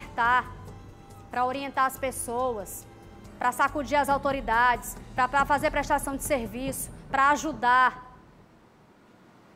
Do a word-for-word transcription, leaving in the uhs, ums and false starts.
alertar, para orientar as pessoas, para sacudir as autoridades, para fazer prestação de serviço, para ajudar.